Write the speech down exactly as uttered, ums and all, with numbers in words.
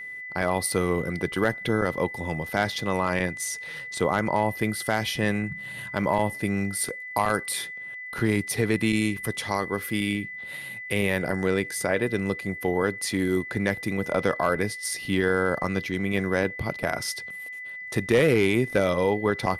I also am the director of Oklahoma Fashion Alliance. So I'm all things fashion. I'm all things art, creativity, photography. And I'm really excited and looking forward to connecting with other artists here on the Dreaming in Red podcast. Today, though, we're talking